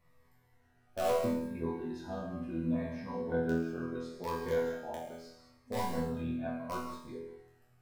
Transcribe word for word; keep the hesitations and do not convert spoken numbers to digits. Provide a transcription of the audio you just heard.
Battlefield is home to the National Weather Service Forecast Office, formerly at Hartsfield.